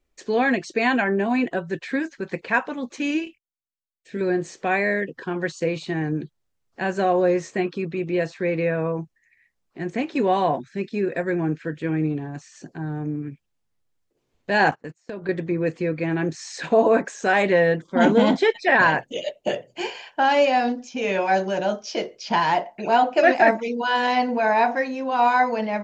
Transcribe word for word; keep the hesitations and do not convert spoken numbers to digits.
explore and expand our knowing of the truth with a capital T through inspired conversation. As always, thank you, B B S Radio. And thank you all. Thank you, everyone, for joining us. Um, Beth, it's so good to be with you again. I'm so excited for our little chit chat. I am too, our little chit chat. Welcome, everyone, wherever you are, whenever